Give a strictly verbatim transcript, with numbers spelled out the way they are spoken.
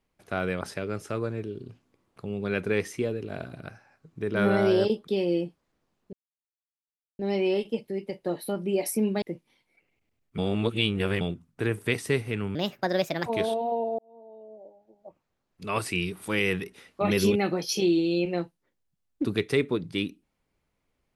Estaba demasiado cansado con el, como con la travesía de la, de No me la, digáis que, no me digáis que estuviste todos esos días sin bañarte. como- y nos vemos tres veces en un mes, cuatro veces nomás. Que es- Oh, no, sí, fue, de- me du- cochino, cochino. ¿tú cachai? Pues,